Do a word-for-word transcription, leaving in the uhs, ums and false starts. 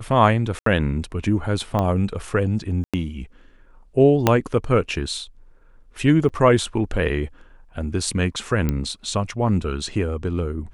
find a friend, but who has found a friend in thee. All like the purchase, few the price will pay, and this makes friends such wonders here below.